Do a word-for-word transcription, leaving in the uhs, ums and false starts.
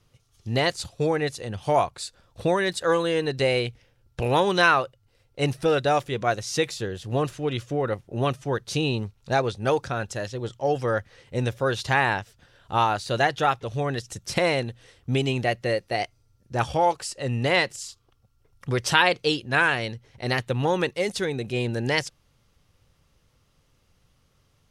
Nets, Hornets, and Hawks. Hornets earlier in the day, blown out in Philadelphia by the Sixers, one forty-four to one fourteen. That was no contest. It was over in the first half. Uh, so that dropped the Hornets to ten, meaning that the, that the Hawks and Nets were tied eight nine, and at the moment entering the game, the Nets